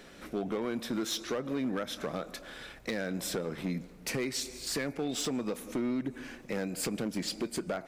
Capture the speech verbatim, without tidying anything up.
will go into the struggling restaurant, and so he tastes, samples some of the food, and sometimes he spits it back